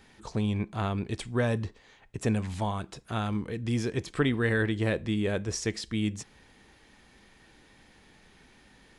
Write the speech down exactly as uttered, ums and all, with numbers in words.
clean. Um, it's red. It's an Avant. Um, these it's pretty rare to get the uh, the six speeds.